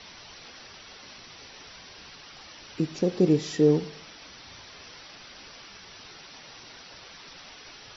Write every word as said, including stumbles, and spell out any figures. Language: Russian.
И что ты решил?